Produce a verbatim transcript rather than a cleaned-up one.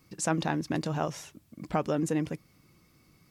sometimes mental health problems and implications